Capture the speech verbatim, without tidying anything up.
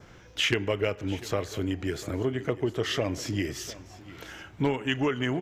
чем богатому в Царство Небесное. Вроде какой-то шанс есть. Но игольный